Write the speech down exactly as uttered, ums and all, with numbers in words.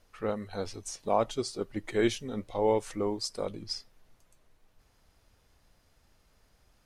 Gram has its largest application in power flow studies.